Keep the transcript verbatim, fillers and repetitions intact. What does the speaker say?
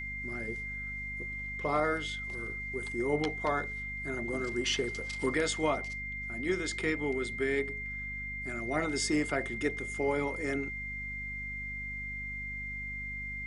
my pliers or with the oval part, and I'm going to reshape it. Well, guess what? I knew this cable was big, and I wanted to see if I could get the foil in